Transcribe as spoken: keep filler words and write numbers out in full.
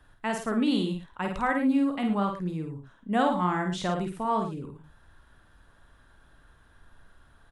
As for me, I pardon you and welcome you. No harm shall befall you.